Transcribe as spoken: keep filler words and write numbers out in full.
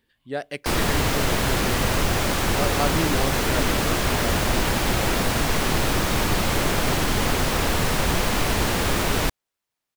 یا ایکسیڈنٹ اور آدمی موت ہو جاتا ہے.